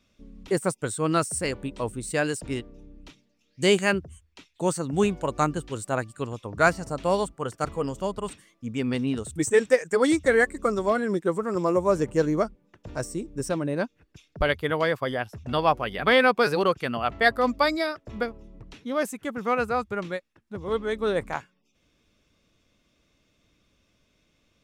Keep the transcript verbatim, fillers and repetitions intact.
estas personas eh, oficiales que dejan cosas muy importantes por estar aquí con nosotros. Gracias a todos por estar con nosotros y bienvenidos. Mister, te, te voy a encargar que cuando van el micrófono nomás lo vas de aquí arriba, así, de esa manera, para que no vaya a fallar. No va a fallar. Bueno, pues seguro que no. Me acompaña. Me, iba a decir que primero las damos, pero me, me vengo de acá.